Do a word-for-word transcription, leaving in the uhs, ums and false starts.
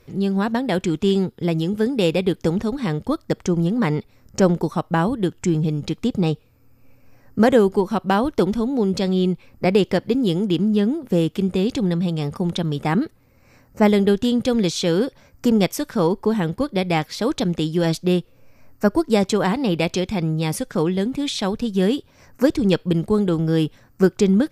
Nhân hóa bán đảo Triều Tiên là những vấn đề đã được Tổng thống Hàn Quốc tập trung nhấn mạnh trong cuộc họp báo được truyền hình trực tiếp này. Mở đầu cuộc họp báo, Tổng thống Moon Jae-in đã đề cập đến những điểm nhấn về kinh tế trong năm hai không một tám. Và lần đầu tiên trong lịch sử, kim ngạch xuất khẩu của Hàn Quốc đã đạt sáu trăm tỷ đô la, và quốc gia châu Á này đã trở thành nhà xuất khẩu lớn thứ sáu thế giới, với thu nhập bình quân đầu người vượt trên mức